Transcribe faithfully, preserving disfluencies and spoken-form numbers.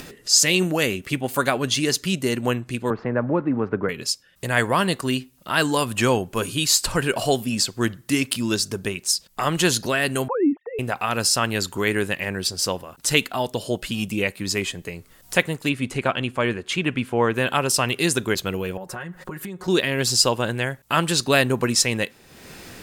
Same way people forgot what G S P did when people were saying that Woodley was the greatest. And ironically, I love Joe, but he started all these ridiculous debates. I'm just glad nobody's saying that Adesanya is greater than Anderson Silva. Take out the whole P E D accusation thing. Technically, if you take out any fighter that cheated before, then Adesanya is the greatest middleweight of all time. But if you include Anderson Silva in there, I'm just glad nobody's saying that